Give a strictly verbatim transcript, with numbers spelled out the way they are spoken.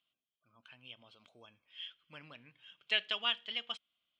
ค่อนข้างเงียบพอสมควรเหมือนเหมือนจะจะว่าจะเรียกว่า